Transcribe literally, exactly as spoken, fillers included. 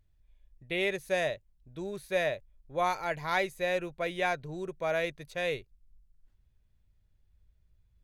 डेढ़ सए, दू सए वा अढ़ाइ सए रुपैआ धूर पड़ैत छै।